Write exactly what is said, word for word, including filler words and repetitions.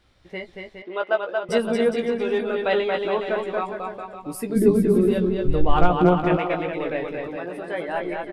मतलब जिस वीडियो की ट्यूटोरियल में पहले मैं अपलोड कर चुका हूं उसी वीडियो को दोबारा अपलोड करने के लिए बोल रहे थे। मैंने सोचा यार